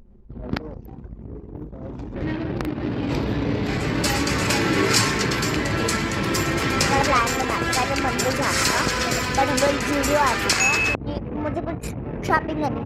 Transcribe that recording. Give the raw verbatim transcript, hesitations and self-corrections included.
पर हमें वीडियो आ चुका है, मुझे कुछ शॉपिंग करनी